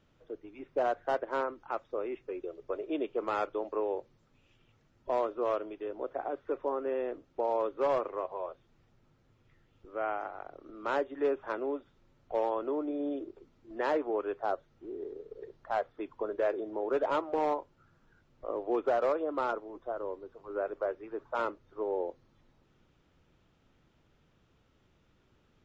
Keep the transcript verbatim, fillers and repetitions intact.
تا دویست درصد هم افزایش پیدا میکنه. اینه که مردم رو آزار میده. متاسفانه بازار رهاست و مجلس هنوز قانونی نیورده تصویب کنه در این مورد، اما وزرای مربوطه رو مثل وزیر وزیر سمت رو